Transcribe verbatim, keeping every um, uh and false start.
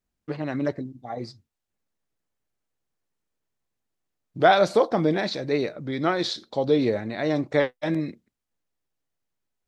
احنا نعمل لك اللي انت عايزه. بقى بس هو كان بيناقش قضيه، بيناقش قضيه يعني ايا كان.